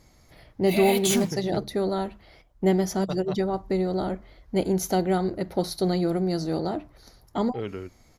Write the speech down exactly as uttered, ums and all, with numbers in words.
Ne doğum günü Çok mesajı atıyorlar, ne mesajlara cevap veriyorlar, ne Instagram e, postuna yorum yazıyorlar. Ama öyle öyle.